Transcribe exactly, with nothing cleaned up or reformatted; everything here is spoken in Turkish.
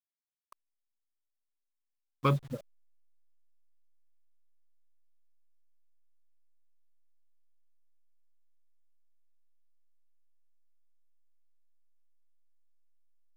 Betul.